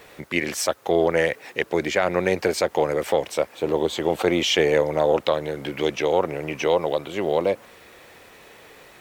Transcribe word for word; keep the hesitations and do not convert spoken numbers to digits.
Piri il saccone e poi dice ah non entra il saccone per forza, se lo si conferisce una volta ogni due giorni, ogni giorno quando si vuole.